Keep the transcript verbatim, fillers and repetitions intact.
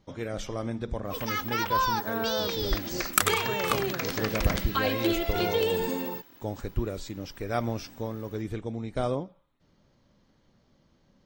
que era solamente por razones médicas únicamente. Yo creo que a partir de ahí es todo conjeturas. Si nos quedamos con lo que dice el comunicado,